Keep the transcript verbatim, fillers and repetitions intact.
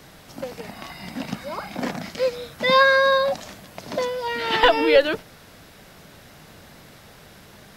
We are the